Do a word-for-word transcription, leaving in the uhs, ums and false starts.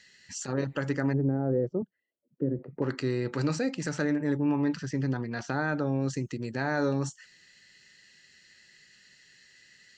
sabe prácticamente nada de eso, pero que- porque, pues no sé, quizás alguien en algún momento se sienten amenazados, intimidados.